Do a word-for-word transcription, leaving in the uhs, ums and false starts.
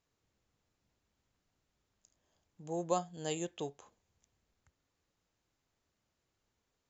буба на ютуб